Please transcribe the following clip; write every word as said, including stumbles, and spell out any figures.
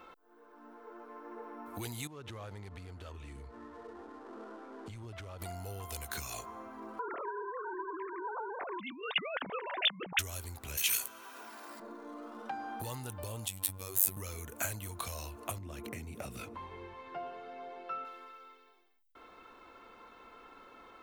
When you are driving a B M W, you are driving more than a car. Driving pleasure. One that bonds you to both the road and your car unlike any other.